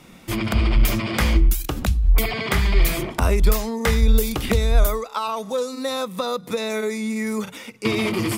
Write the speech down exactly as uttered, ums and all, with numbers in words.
I don't really care, I will never bury you. It is